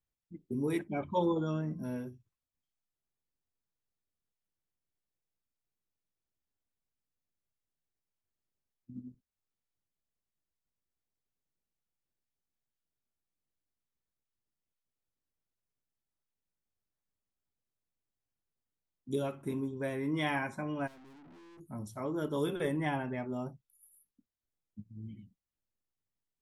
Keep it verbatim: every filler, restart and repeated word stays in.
Chỉ mua ít cá khô thôi. Ờ. Được thì mình về đến nhà xong là khoảng sáu giờ tối về đến nhà là đẹp rồi.